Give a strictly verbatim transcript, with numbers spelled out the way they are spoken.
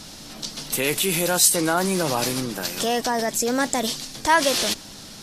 敵減らして何が悪いんだよ。警戒が強まったりターゲット